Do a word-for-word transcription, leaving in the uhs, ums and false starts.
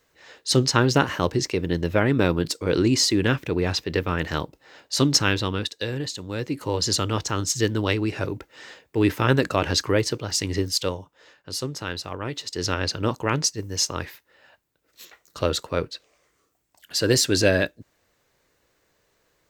Sometimes that help is given in the very moment, or at least soon after we ask for divine help. Sometimes our most earnest and worthy causes are not answered in the way we hope, but we find that God has greater blessings in store, and sometimes our righteous desires are not granted in this life. Close quote. So this was a